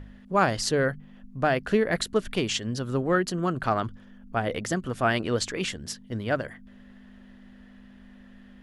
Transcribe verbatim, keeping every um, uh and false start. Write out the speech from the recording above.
Why, sir, by clear explications of the words in one column, by exemplifying illustrations in the other.